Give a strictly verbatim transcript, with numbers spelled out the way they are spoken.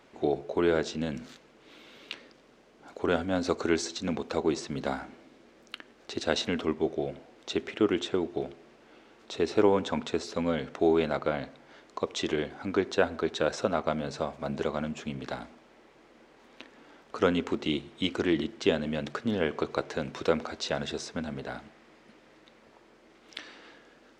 고려하지는 고려하면서 글을 쓰지는 못하고 있습니다. 제 자신을 돌보고 제 필요를 채우고 제 새로운 정체성을 보호해 나갈 껍질을 한 글자 한 글자 써나가면서 만들어가는 중입니다. 그러니 부디 이 글을 읽지 않으면 큰일 날 것 같은 부담 갖지 않으셨으면 합니다.